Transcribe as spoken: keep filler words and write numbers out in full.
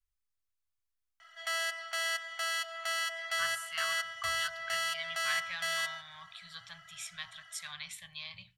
Ah, sì, hanno combinato casine, mi pare che hanno chiuso tantissime attrazioni ai stranieri.